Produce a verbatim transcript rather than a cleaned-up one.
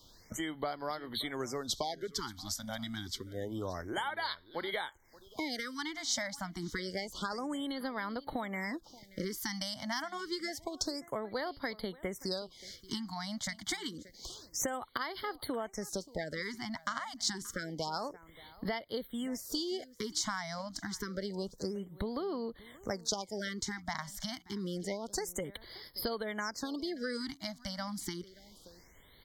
You by Morongo Casino Resort and Spa. Good times, less than ninety minutes from wherever you are. Louda, what do you got? Hey, I wanted to share something for you guys. Halloween is around the corner. It is Sunday, and I don't know if you guys partake or will partake this year in going trick-or-treating. So I have two autistic brothers, and I just found out that if you see a child or somebody with a blue, like jack-o'-lantern basket, it means they're autistic. So they're not trying to be rude if they don't say